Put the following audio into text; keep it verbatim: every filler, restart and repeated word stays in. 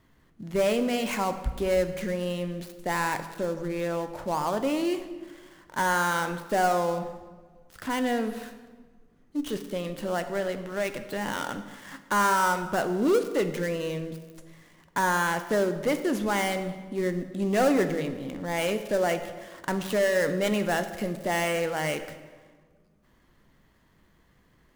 They may help give dreams that surreal quality. Um, so it's kind of interesting to like really break it down. Um, but lucid dreams, uh, so this is when you're, you know you're dreaming, right? So like, I'm sure many of us can say like,